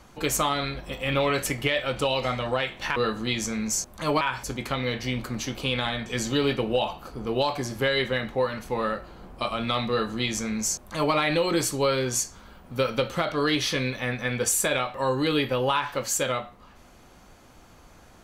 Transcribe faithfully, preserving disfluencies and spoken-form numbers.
focus on in order to get a dog on the right path of reasons. And what to becoming a dream come true canine is really the walk. The walk is very, very important for a, a number of reasons. And what I noticed was the, the preparation and, and the setup, or really the lack of setup,